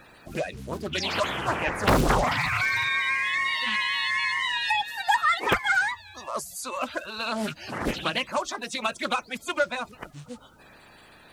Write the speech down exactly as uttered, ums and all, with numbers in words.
Für ein Foto bin ich doch immer jetzt so... Was zur Hölle? Nicht mal der Coach hat es jemals gewagt, mich zu bewerfen.